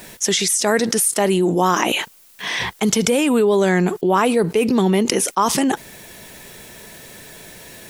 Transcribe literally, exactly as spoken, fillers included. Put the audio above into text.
So she started to study why. And today we will learn why your big moment is often